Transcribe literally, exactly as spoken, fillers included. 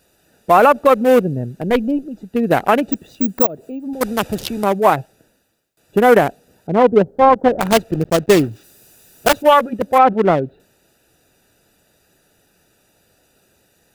But I love God more than them, and they need me to do that. I need to pursue God even more than I pursue my wife. Do you know that? And I'll be a far greater husband if I do. That's why I read the Bible loads.